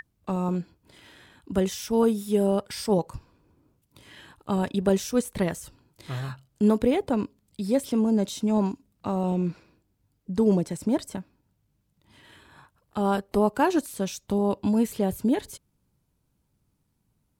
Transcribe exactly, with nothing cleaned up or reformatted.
э, большой э, шок э, и большой стресс. Ага. Но при этом, если мы начнем э, думать о смерти, э, то окажется, что мысли о смерти